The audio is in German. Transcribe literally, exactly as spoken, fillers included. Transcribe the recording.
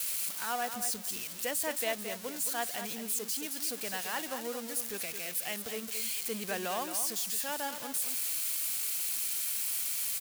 Arbeiten zu gehen. Deshalb werden wir im Bundesrat eine Initiative zur Generalüberholung des Bürgergelds einbringen, denn die Balance zwischen Fördern und